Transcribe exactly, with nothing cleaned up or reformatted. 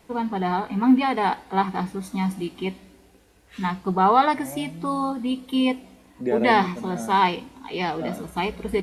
Itu kan padahal emang dia ada lah kasusnya sedikit. Nah, ke bawah lah ke situ dikit. Udah selesai. Ya, udah selesai terus